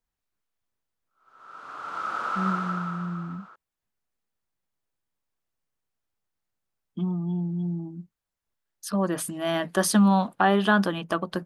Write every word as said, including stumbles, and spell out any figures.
うーん。うんうんうん。そうですね。私もアイルランドに行ったこと